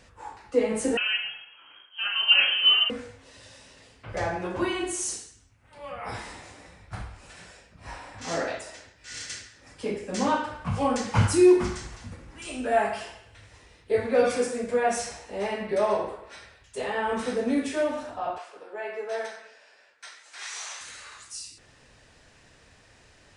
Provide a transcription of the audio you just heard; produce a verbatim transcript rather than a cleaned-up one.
Dancing. Grabbing the weights. All right. Kick them up. One, two. Lean back. Here we go, twisting press. And go. Down for the neutral. Up for the regular.